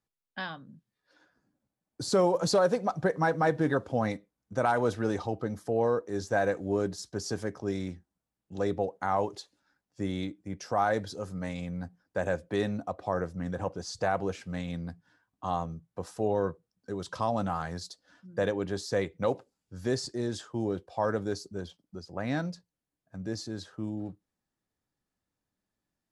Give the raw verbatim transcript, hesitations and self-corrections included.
Um, so, so I think my, my, my bigger point that I was really hoping for is that it would specifically label out the, the tribes of Maine that have been a part of Maine, that helped establish Maine um, before it was colonized, mm-hmm. that it would just say, nope, this is who is part of this, this, this land, and this is who